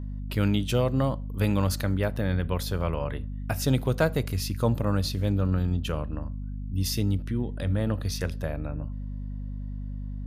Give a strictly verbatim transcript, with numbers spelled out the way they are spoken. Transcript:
che ogni giorno vengono scambiate nelle borse valori, azioni quotate che si comprano e si vendono ogni giorno, di segni più e meno che si alternano.